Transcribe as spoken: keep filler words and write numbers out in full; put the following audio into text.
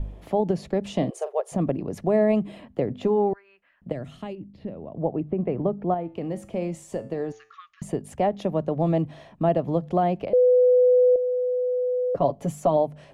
full descriptions of what somebody was wearing, their jewelry, their height, what we think they looked like. In this case, there's a composite sketch of what the woman might have looked like. Called to solve